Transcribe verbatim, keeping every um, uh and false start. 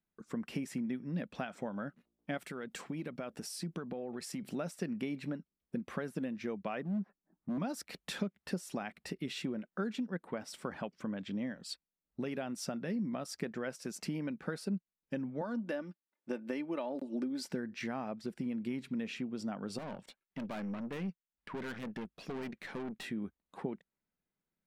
from Casey Newton at Platformer after a tweet about the Super Bowl received less engagement than President Joe Biden. Musk took to Slack to issue an urgent request for help from engineers. Late on Sunday, Musk addressed his team in person and warned them that they would all lose their jobs if the engagement issue was not resolved. And by Monday, Twitter had deployed code to, quote,